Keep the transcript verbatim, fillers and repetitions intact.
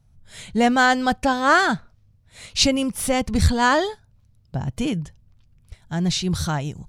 למען מטרה שנמצאת בכלל בעתיד. אנשים חיו